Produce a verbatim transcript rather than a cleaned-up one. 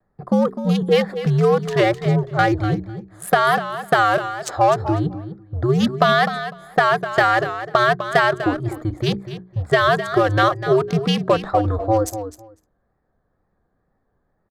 को EFPO tracking ID सात सात छ दुई दुई पाँच सात चार पाँच चार को स्थिति जाँच गर्न ओटिपी पठाउनुहोस्।